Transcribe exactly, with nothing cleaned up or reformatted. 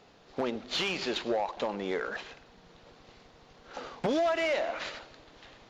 when Jesus walked on the earth? What if